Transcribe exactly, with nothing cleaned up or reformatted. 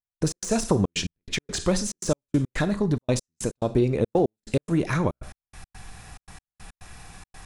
The successful motion picture expresses itself through mechanical devices that are being evolved every hour.